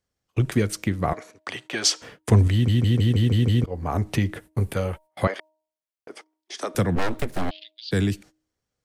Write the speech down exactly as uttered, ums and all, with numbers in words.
rückwärtsgewandten Blickes von Wien, Wien, Wien, Wien, Wien, Wien, Romantik und der Heurigkeit. Statt der Romantik, der